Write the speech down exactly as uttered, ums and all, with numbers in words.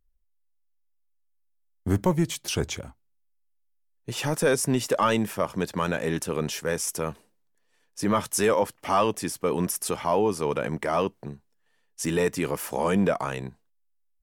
Wypowiedź trzecia. Ich hatte es nicht einfach mit meiner älteren Schwester. Sie macht sehr oft Partys bei uns zu Hause oder im Garten. Sie lädt ihre Freunde ein.